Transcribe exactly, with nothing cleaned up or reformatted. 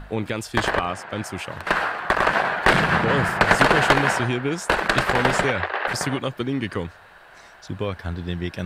und ganz viel Spaß beim Zuschauen. Wolf, super schön, dass du hier bist. Ich freue mich sehr. Bist du gut nach Berlin gekommen? Super, kannte den Weg an.